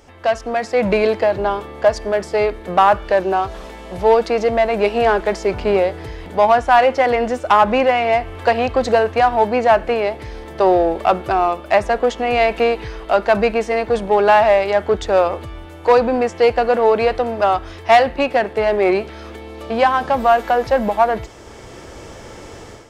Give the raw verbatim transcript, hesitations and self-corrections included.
Customer से deal करना, customer से बात करना, वो चीज़ें मैंने यहीं आकर सीखी है। बहुत सारे चैलेंजेस आ भी रहे हैं, कहीं कुछ गलतियां हो भी जाती हैं, तो अब आ, ऐसा कुछ नहीं है कि आ, कभी किसी ने कुछ बोला है या कुछ आ, कोई भी मिस्टेक अगर हो रही है तो आ, हेल्प ही करते हैं मेरी। यहाँ का वर्क कल्चर बहुत अच्छा